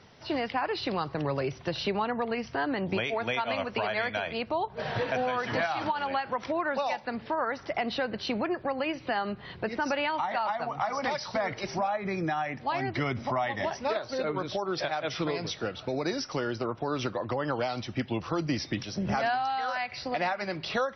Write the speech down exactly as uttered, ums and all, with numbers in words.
The question is, how does she want them released? Does she want to release them and be late, forthcoming late with the Friday American night. people? Or does yeah. she want to let reporters well, get them first and show that she wouldn't release them, but somebody else I, got I, them? I, I would expect Friday night on Good they, Friday. Well, it's not yes, clear that reporters just, have absolutely. transcripts, but what is clear is that reporters are going around to people who've heard these speeches and having, no, them, actually. and having them characterize